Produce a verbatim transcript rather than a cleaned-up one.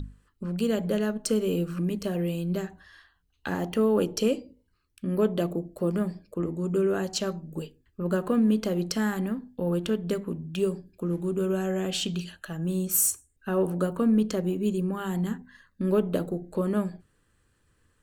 vugira ddala butereevu mita lwenda ate owete ng'odda ku kkono ku luguudo lwa Kyaggwe. Vugako mita bitaano owete odde ku ddyo ku luguudo lwa Rashid Kamiisi. Awo vugako mita bibiri mu ana ng'odda ku kkono